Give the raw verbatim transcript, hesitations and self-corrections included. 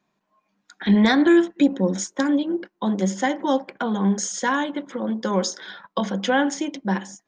A number of people standing on the sidewalk alongside the front doors of a transit bus.